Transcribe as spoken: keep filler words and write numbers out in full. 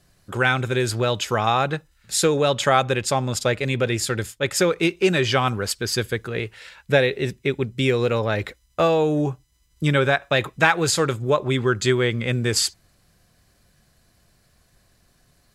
ground that is well trod, so well trod that it's almost like anybody sort of like, so in a genre specifically, that it it would be a little like, oh, you know, that like that was sort of what we were doing in this